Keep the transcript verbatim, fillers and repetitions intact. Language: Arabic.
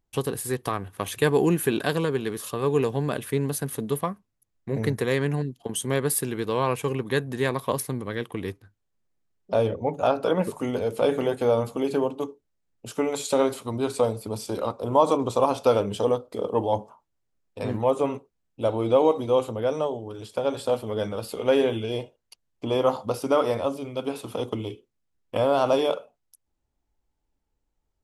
النشاط الاساسي بتاعنا. فعشان كده بقول في الاغلب اللي بيتخرجوا لو هم ألفين مثلا في الدفعه، ممكن مم. تلاقي منهم خمسمية بس اللي بيدوروا على شغل بجد ليه علاقه اصلا بمجال كليتنا. ايوه ممكن، انا تقريبا في كل في اي كليه كده. انا في كليتي برضو مش كل الناس اشتغلت في كمبيوتر ساينس، بس المعظم بصراحه اشتغل، مش هقول لك ربعه. يعني امم. المعظم اللي بيدور بيدور في مجالنا، واللي اشتغل اشتغل في مجالنا، بس قليل اللي ايه تلاقيه راح. بس ده يعني قصدي ان ده بيحصل في اي كليه. يعني انا عليا